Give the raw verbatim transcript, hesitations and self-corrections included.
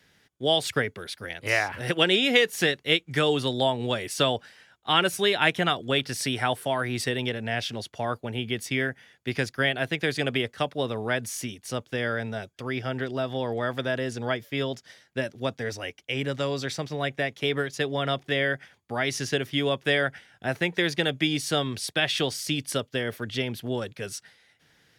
wall scrapers, Grant. Yeah. When he hits it, it goes a long way. So, honestly, I cannot wait to see how far he's hitting it at Nationals Park when he gets here because, Grant, I think there's going to be a couple of the red seats up there in the three hundred level or wherever that is in right field that, what, there's like eight of those or something like that. K-Bert's hit one up there. Bryce has hit a few up there. I think there's going to be some special seats up there for James Wood because